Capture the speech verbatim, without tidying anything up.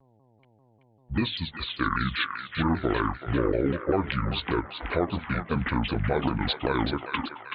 This is the stage whereby Wall argues that photography enters a modernist dialectic.